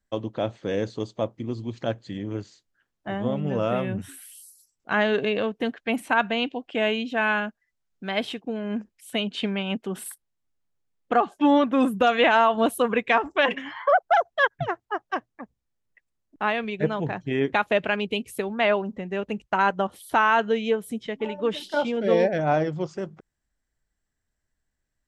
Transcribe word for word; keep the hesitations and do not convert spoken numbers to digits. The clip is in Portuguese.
do café, suas papilas gustativas. Ai, Vamos meu lá. Deus. Ah, eu, eu tenho que pensar bem, porque aí já mexe com sentimentos profundos da minha alma sobre café. Ai, amigo, É não, ca- porque café pra mim tem que ser o mel, entendeu? Tem que estar adoçado e eu sentir aquele é gostinho do. café, aí você